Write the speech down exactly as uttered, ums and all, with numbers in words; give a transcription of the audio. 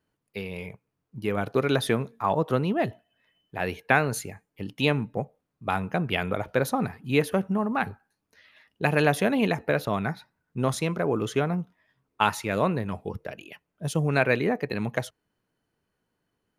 eh, llevar tu relación a otro nivel. La distancia, el tiempo van cambiando a las personas y eso es normal. Las relaciones y las personas no siempre evolucionan hacia donde nos gustaría. Eso es una realidad que tenemos que asumir.